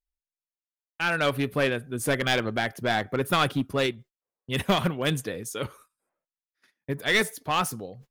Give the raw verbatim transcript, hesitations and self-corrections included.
I don't know if he played the, the second night of a back-to-back, but it's not like he played, you know, on Wednesday. So it, I guess it's possible.